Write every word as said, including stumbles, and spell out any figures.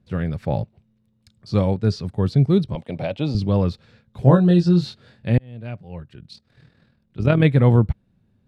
during the fall. So this, of course, includes pumpkin patches as well as corn mazes and apple orchards. Does that make it over?